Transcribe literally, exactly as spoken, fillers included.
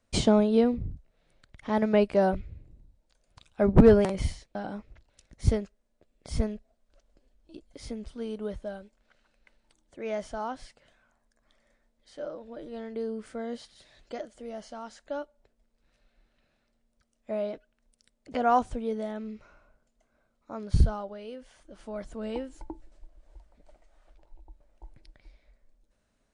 showing you how to make a a really nice uh, synth synth synth lead with a three S O S C. So what you're gonna do first, get the three S O S C up. Alright, get all three of them on the saw wave, the fourth wave.